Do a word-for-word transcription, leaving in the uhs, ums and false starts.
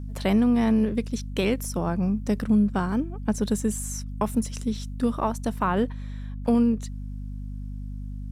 Trennungen wirklich Geldsorgen der Grund waren. Also das ist offensichtlich durchaus der Fall. Und